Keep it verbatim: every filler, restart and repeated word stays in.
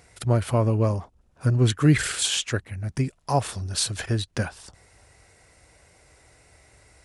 my father well, and was grief-stricken at the awfulness of his death.